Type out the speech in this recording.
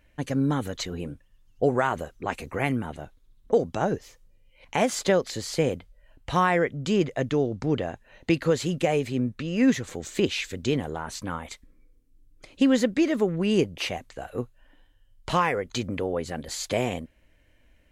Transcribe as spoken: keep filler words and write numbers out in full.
like a mother to him, or rather like a grandmother, or both. As Stelzer said, Pirate did adore Buddha because he gave him beautiful fish for dinner last night. He was a bit of a weird chap, though. Pirate didn't always understand.